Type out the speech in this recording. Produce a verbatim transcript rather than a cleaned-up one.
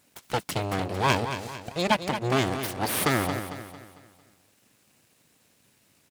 fifteen ninety-eight, the electric moves were sound.